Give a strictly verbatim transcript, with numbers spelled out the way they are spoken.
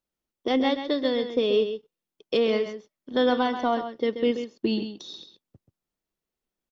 The naturality is fundamental to free speech.